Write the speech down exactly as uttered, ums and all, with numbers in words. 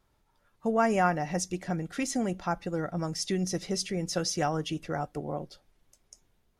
Hawaiiana has become increasingly popular among students of history and sociology throughout the world.